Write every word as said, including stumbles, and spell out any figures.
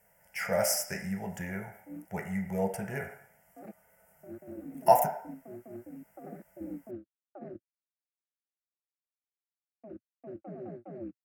Trust that you will do what you will to do. Off the